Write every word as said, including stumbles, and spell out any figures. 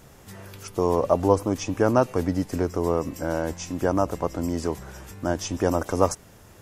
что областной чемпионат, победитель этого э, чемпионата потом ездил на чемпионат Казахстана.